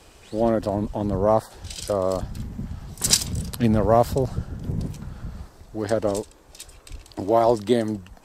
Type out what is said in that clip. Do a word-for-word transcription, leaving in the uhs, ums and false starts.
want it on, on the rough, uh, in the ruffle. We had a wild game